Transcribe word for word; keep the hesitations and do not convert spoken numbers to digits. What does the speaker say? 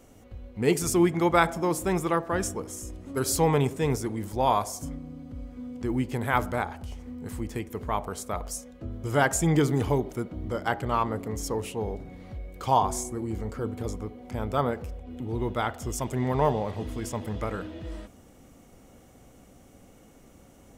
Makes it so we can go back to those things that are priceless. There's so many things that we've lost that we can have back if we take the proper steps. The vaccine gives me hope that the economic and social costs that we've incurred because of the pandemic will go back to something more normal and hopefully something better.